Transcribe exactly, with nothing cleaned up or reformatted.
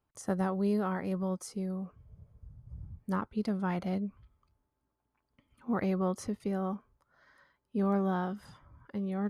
so that we are able to not be divided. We're able to feel your love and your